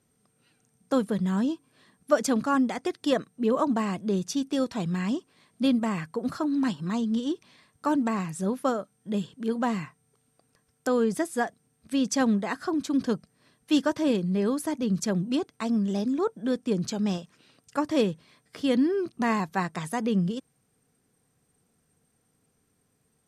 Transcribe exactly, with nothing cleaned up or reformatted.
Tôi vừa nói, vợ chồng con đã tiết kiệm biếu ông bà để chi tiêu thoải mái, nên bà cũng không mảy may nghĩ con bà giấu vợ để biếu bà. Tôi rất giận vì chồng đã không trung thực, vì có thể nếu gia đình chồng biết anh lén lút đưa tiền cho mẹ, có thể khiến bà và cả gia đình nghĩ